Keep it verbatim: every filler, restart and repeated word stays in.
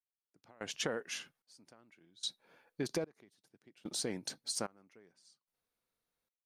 The parish church, Saint Andrew's, is dedicated to the patron saint San Andreas.